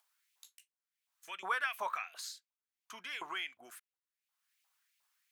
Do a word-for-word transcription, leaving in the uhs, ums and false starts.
For the weather forecast, today rain go